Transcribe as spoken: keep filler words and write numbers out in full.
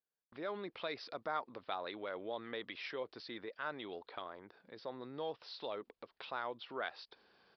The only place about the valley where one may be sure to see the annual kind is on the north slope of Cloud's Rest,